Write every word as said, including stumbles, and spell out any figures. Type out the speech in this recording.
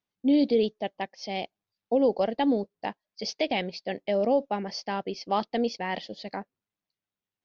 Nüüd üritatakse olukorda muuta, sest tegemist on Euroopa mastaabis vaatamisväärsusega.